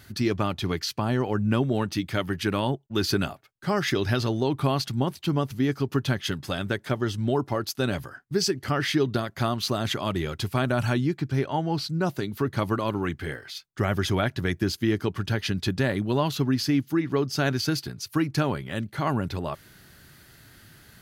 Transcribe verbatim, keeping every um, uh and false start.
Warranty about to expire or no warranty coverage at all? Listen up. CarShield has a low-cost month-to-month vehicle protection plan that covers more parts than ever. Visit carshield.com slash audio to find out how you could pay almost nothing for covered auto repairs. Drivers who activate this vehicle protection today will also receive free roadside assistance, free towing, and car rental options.